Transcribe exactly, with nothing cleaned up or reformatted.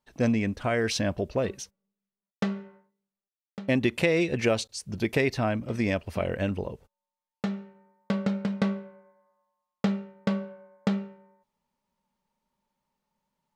then the entire sample plays. And decay adjusts the decay time of the amplifier envelope.